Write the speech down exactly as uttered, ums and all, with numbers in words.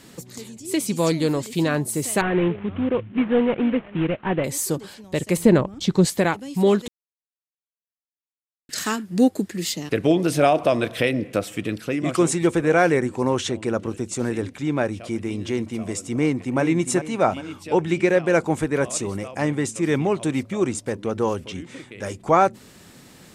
Se si vogliono finanze sane in futuro, bisogna investire adesso, perché se no ci costerà molto. Il Consiglio federale riconosce che la protezione del clima richiede ingenti investimenti, ma l'iniziativa obbligherebbe la Confederazione a investire molto di più rispetto ad oggi, dai quattro